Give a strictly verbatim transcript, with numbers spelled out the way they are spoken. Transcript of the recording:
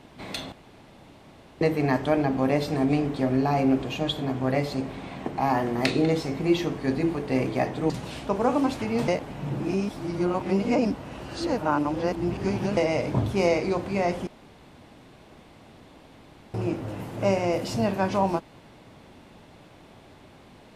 Είναι δυνατόν να μπορέσει να μείνει και online, ούτως ώστε να μπορέσει α, να είναι σε χρήση οποιοδήποτε γιατρού. Το πρόγραμμα στηρίζεται η υγειονομική σε βάνο, και η οποία έχει ε, συνεργαζόμαστε